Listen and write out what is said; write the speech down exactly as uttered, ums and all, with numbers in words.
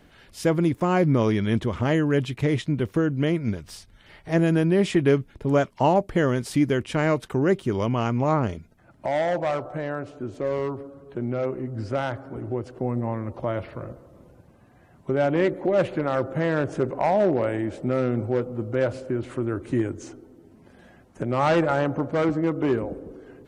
seventy-five million dollars into higher education deferred maintenance, and an initiative to let all parents see their child's curriculum online. All of our parents deserve to know exactly what's going on in the classroom. Without any question, our parents have always known what the best is for their kids. Tonight, I am proposing a bill